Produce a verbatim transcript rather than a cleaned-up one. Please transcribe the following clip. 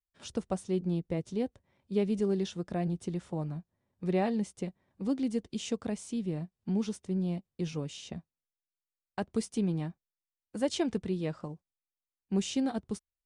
что в последние пять лет я видела лишь в экране телефона, в реальности выглядит еще красивее, мужественнее и жестче. Отпусти меня. Зачем ты приехал? Мужчина отпустил.